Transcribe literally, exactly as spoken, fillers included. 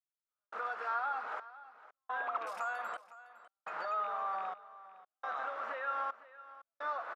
들어오세요.